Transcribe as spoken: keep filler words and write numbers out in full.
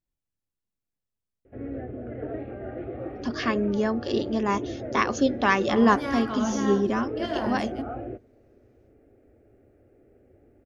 Thực hành gì không? Kiểu như là tạo phiên tòa giả lập hay cái gì đó kiểu kiểu vậy.